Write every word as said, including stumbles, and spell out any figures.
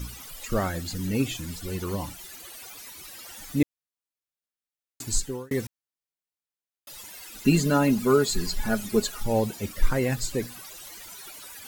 tribes, and nations later on. The story of these nine verses have what's called a chiastic